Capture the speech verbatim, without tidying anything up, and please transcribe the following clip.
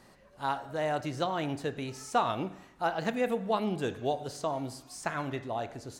Uh, they are designed to be sung. Uh, have you ever wondered what the Psalms sounded like as a